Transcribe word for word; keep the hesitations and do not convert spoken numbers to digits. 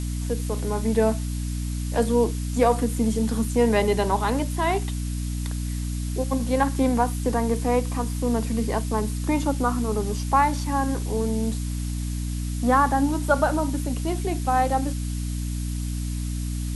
Tipps dort immer wieder. Also die Outfits, die dich interessieren, werden dir dann auch angezeigt. Und je nachdem, was dir dann gefällt, kannst du natürlich erstmal einen Screenshot machen oder so speichern. Und ja, dann wird es aber immer ein bisschen knifflig, weil dann bist